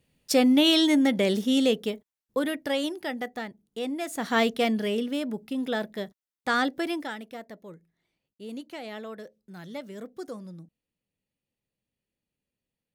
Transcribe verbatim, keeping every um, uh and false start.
ചെന്നൈയിൽ നിന്ന് ഡൽഹിയിലേക്ക് ഒരു ട്രെയിൻ കണ്ടെത്താൻ എന്നെ സഹായിക്കാൻ റെയിൽവേ ബുക്കിംഗ് ക്ലാർക്ക് താൽപ്പര്യം കാണിക്കാത്തപ്പോൾ എനിക്ക് അയാളോട് നല്ല വെറുപ്പ് തോന്നുന്നു.